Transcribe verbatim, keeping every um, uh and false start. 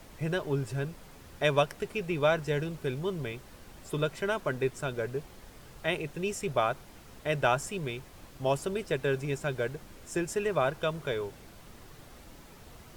हिन उलझन ऐं वक्त की दीवार जहिड़ियुनि फ़िल्मुनि में सुलक्षणा पंडित सां गॾु ऐं इतनी सी बात ऐं दासी में मौसमी चटर्जीअ सां गॾु सिलसिलेवार कमु कयो।